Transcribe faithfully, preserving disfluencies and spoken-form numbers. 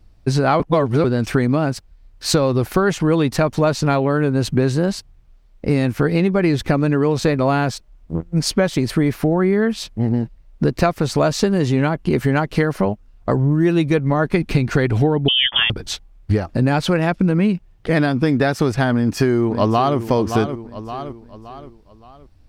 I was within three months. So the first really tough lesson I learned in this business, and for anybody who's come into real estate in the last, especially three, four years, mm-hmm. the toughest lesson is you're not, if you're not careful, a really good market can create horrible habits. Yeah. And that's what happened to me. And I think that's what's happening to a lot of folks that, a lot of, a lot of, a lot of,